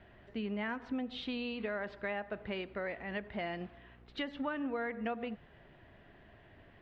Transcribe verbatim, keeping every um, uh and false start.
The announcement sheet or a scrap of paper and a pen. It's just one word, no big